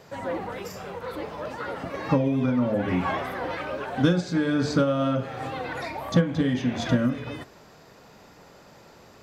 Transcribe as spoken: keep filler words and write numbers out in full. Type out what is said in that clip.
Golden oldie. This is uh, Temptations tune.